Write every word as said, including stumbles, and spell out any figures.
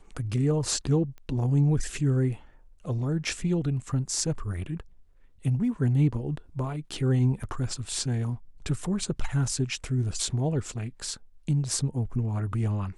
the gale still blowing with fury, a large field in front separated, and we were enabled, by carrying a press of sail, to force a passage through the smaller flakes into some open water beyond.